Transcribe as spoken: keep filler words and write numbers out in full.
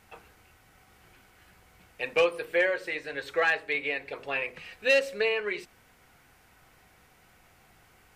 And both the Pharisees and the scribes began complaining, "This man received